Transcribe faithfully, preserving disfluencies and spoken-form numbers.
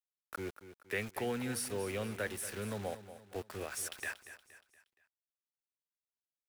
電光ニュースを読んだりするのも僕は好きだ。